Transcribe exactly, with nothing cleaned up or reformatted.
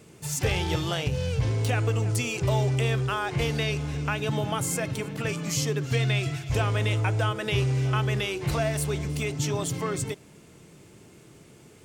Stay in your lane. Capital D O M I N A. I am on my second plate, you should have been a dominant, I dominate. I'm in a class where you get yours first.